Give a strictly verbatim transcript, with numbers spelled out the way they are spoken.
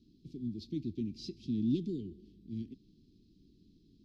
The Speaker's been exceptionally liberal. Uh,